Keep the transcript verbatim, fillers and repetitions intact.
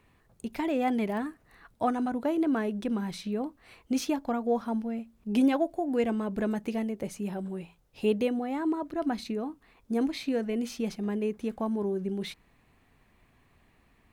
ikarĩanĩra, ona maruga-inĩ maingĩ macio nĩ ciakoragwo hamwe nginya gũkũngũĩra mambura matiganĩte ciĩ hamwe. Hĩndĩ ĩmwe ya mambura macio, nyamũ ciothe nĩ ciacemanĩtie kwa mũrũthi mũciĩ.